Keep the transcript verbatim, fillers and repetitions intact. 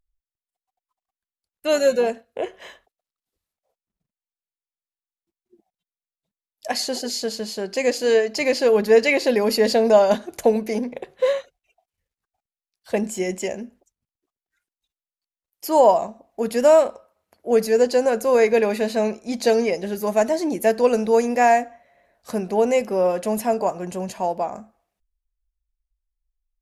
对对对，啊，是是是是是，这个是这个是，我觉得这个是留学生的通病，很节俭。做，我觉得，我觉得真的作为一个留学生，一睁眼就是做饭。但是你在多伦多应该很多那个中餐馆跟中超吧？